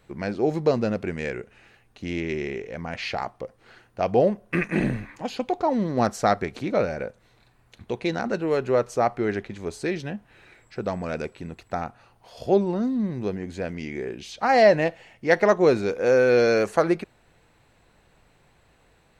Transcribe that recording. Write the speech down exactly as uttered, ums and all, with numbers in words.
Mas ouve Bandana primeiro, que é mais chapa, tá bom? Nossa, deixa eu tocar um WhatsApp aqui, galera. Não toquei nada de, de WhatsApp hoje aqui de vocês, né? Deixa eu dar uma olhada aqui no que tá rolando, amigos e amigas. Ah, é, né? E aquela coisa, uh, falei que